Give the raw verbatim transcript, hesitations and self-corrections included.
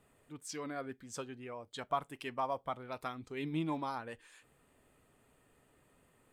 introduzione all'episodio di oggi, a parte che Bava parlerà tanto e meno male.